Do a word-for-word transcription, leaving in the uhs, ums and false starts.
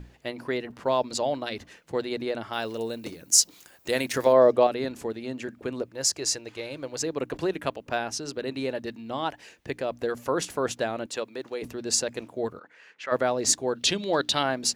and created problems all night for the Indiana High Little Indians. Danny Trevorrow got in for the injured Quinn Lipniscus in the game and was able to complete a couple passes, but Indiana did not pick up their first first down until midway through the second quarter. Char Valley scored two more times